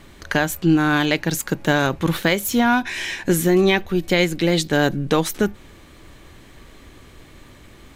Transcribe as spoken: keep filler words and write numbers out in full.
Каст на лекарската професия. За някои тя изглежда доста